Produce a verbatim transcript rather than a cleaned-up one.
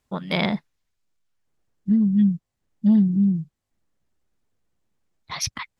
もんね。うんうん。うんうん。確かに。